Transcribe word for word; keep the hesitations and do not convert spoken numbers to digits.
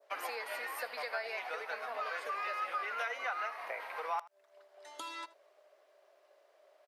C S C सभी जगह ये एक्टिविटीज हम लोग शुरू कर रहे हैं।